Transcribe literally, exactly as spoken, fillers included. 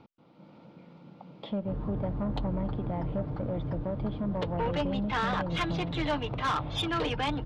که به کودکان کمکی در حفظ ارتباطشان با والدینشان نمی‌کند. کیلومتر شینو 위반